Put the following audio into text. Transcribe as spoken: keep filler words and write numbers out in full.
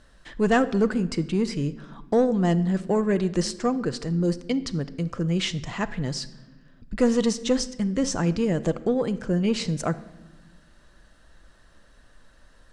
Without looking to duty, all men have already the strongest and most intimate inclination to happiness, because it is just in this idea that all inclinations are